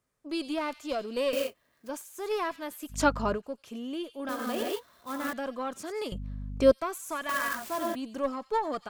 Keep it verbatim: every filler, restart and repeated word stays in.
विद्यार्थीहरूले जसरी आफ्ना शिक्षकहरूको खिल्ली उडाउँदै अनादर गर्छन् नि त्यो त सरासर विद्रोह पो हो त।